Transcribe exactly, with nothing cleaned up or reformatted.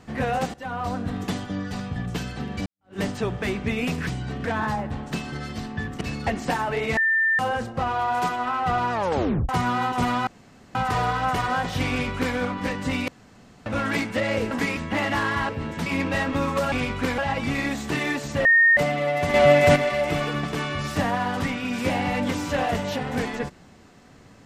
Down. Little baby cried, and Sally was born. She grew pretty every day, and I remember what he grew. I used to say, Sally, and you're such a pretty.